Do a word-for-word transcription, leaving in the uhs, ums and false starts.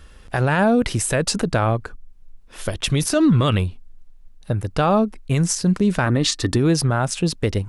Aloud he said to the dog, "Fetch me some money." And the dog instantly vanished to do his master's bidding.